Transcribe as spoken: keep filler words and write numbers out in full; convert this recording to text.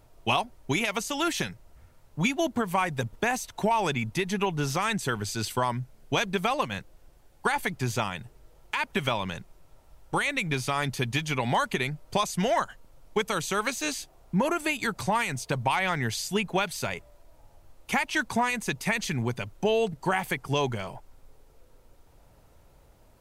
Well, we have a solution. We will provide the best quality digital design services from web development, graphic design, app development, branding design to digital marketing, plus more. With our services, motivate your clients to buy on your sleek website. Catch your client's attention with a bold graphic logo.